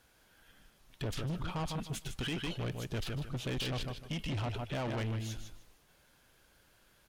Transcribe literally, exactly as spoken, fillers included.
Der Flughafen ist Drehkreuz der Fluggesellschaft Etihad Airways.